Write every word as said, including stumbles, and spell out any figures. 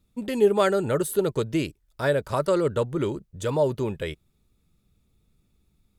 ఇంటి నిర్మాణం నడుస్తున్న కొద్దీ ఆయన ఖాతాలో డబ్బులు జమ అవుతూ ఉంటాయి.